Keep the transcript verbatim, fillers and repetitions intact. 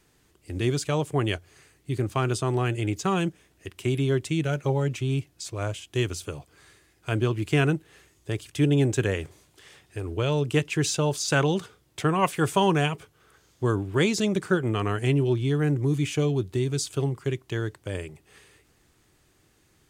in Davis, California. You can find us online anytime at k d r t dot org slash Davisville. I'm Bill Buchanan. Thank you for tuning in today. And, well, get yourself settled. Turn off your phone app. We're raising the curtain on our annual year-end movie show with Davis film critic Derek Bang.